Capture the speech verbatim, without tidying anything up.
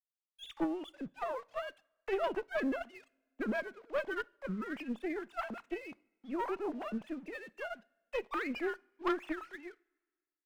Schools and power plants, they all depend on you. No matter the weather, emergency, or time of day, you're the ones who get it done. And Granger, we're here for you.